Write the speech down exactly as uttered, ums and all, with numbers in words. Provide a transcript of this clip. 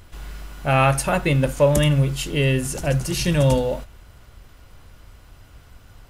uh, type in the following, which is additional